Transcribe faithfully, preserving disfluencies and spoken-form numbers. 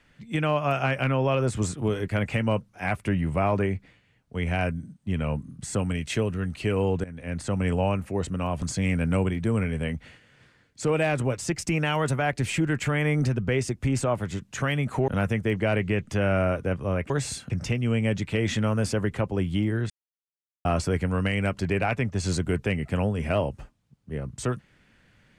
You know, I, I know a lot of this was it kind of came up after Uvalde. We had, you know, so many children killed and, and so many law enforcement off on scene and nobody doing anything. So it adds, what, sixteen hours of active shooter training to the basic peace officer training course. And I think they've got to get uh, that, like, course, continuing education on this every couple of years uh, so they can remain up to date. I think this is a good thing. It can only help. Yeah, certain.